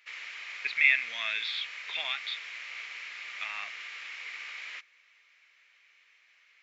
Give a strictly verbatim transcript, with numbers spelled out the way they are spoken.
This man was caught uh,